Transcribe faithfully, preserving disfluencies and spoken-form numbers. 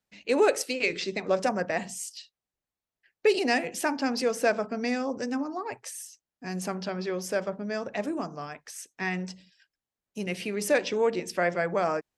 It works for you because you think, well, I've done my best. But, you know, sometimes you'll serve up a meal that no one likes. And sometimes you'll serve up a meal that everyone likes. And, you know, if you research your audience very, very well,